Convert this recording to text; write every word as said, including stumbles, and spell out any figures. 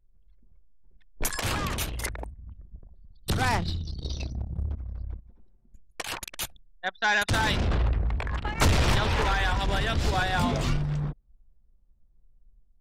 Trash. Left side, left side. 有怪啊，係咪有怪啊？